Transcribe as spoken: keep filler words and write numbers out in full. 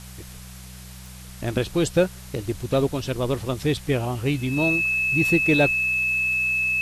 En respuesta, el diputado conservador francés Pierre-Henri Dumont dice que la